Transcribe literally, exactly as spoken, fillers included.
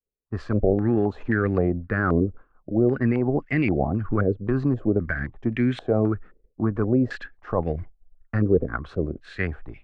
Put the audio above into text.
The simple rules here laid down will enable anyone who has business with a bank to do so with the least trouble and with absolute safety.